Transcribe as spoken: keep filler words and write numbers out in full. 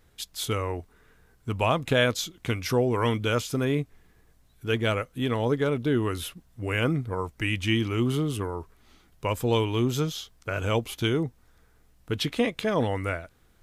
So the Bobcats control their own destiny. They got to, you know, all they got to do is win, or if B G loses or Buffalo loses, that helps too. But you can't count on that.